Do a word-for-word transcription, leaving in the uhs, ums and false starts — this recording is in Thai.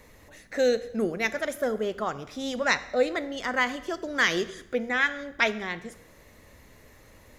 คือหนูเนี่ยก็จะไปเซอร์เวย์ก่อนไงพี่ว่าแบบเอ้ยมันมีอะไรให้เที่ยวตรงไหนไปนั่งไปงานที่